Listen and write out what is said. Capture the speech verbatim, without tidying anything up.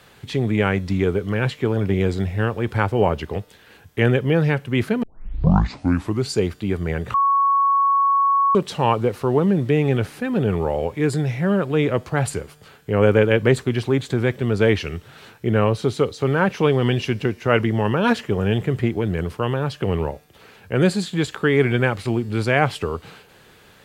teaching the idea that masculinity is inherently pathological and that men have to be feminine for the safety of mankind. Also taught that for women, being in a feminine role is inherently oppressive. You know, that, that basically just leads to victimization. You know, so so so naturally, women should try to be more masculine and compete with men for a masculine role. And this has just created an absolute disaster